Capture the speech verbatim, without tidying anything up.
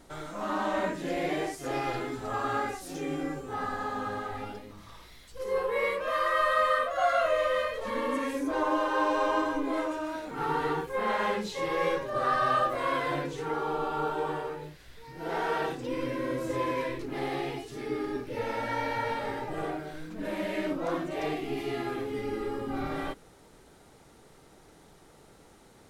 Our distant hearts to bind, to remember in this moment of friendship, love, and joy, that music made together may one day heal you.